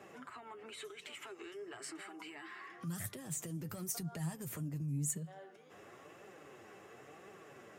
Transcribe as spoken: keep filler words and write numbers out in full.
kommen und mich so richtig verwöhnen lassen von dir. Mach das, dann bekommst du Berge von Gemüse.